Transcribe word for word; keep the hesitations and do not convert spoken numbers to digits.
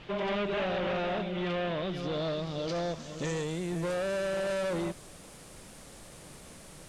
مادرم یا زهرا ای وای